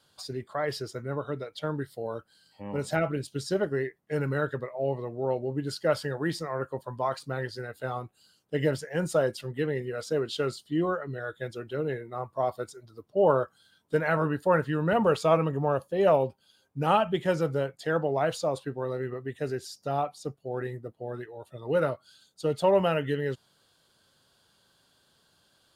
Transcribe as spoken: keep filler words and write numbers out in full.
custody crisis. I've never heard that term before, hmm. but it's happening specifically in America, but all over the world. We'll be discussing a recent article from Vox Magazine I found that gives insights from Giving in U S A, which shows fewer Americans are donating nonprofits into the poor than ever before. And if you remember, Sodom and Gomorrah failed not because of the terrible lifestyles people were living, but because they stopped supporting the poor, the orphan, and the widow. So a total amount of giving is